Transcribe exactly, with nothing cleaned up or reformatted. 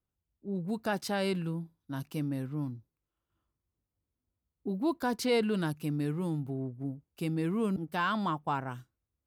Ugwu kacha elu na Cameroon. Ugwu kacha elu na Cameroon bụ ugwu Cameroon nke a makwara